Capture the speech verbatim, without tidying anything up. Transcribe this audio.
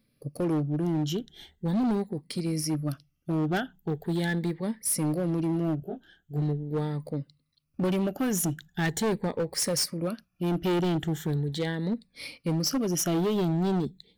kukola obulungi wamu n'okukkirizibwa oba okuyambibwa singa omulimu ogwo gumuggwaako. Buli mukozi ateekwa okusasulwa empeera entuufu emujaamu emusobozesa ye yennyini